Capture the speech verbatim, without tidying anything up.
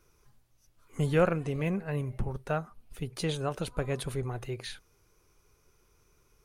Millor rendiment en importar fitxers d'altres paquets ofimàtics.